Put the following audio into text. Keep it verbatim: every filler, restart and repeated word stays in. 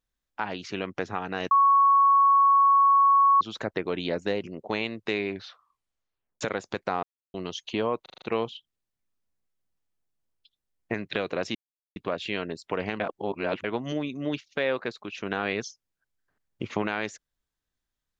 ahí sí lo empezaban a detener sus categorías de delincuentes, se respetaban unos que otros, entre otras si- situaciones. Por ejemplo, o- algo muy, muy feo que escuché una vez, y fue una vez